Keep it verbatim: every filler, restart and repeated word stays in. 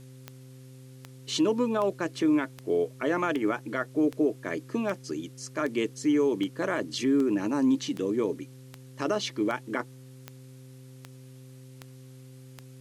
忍ヶ丘中学校誤りは学校公開くがついつか月曜日からじゅうしちにち土曜日。正しくは学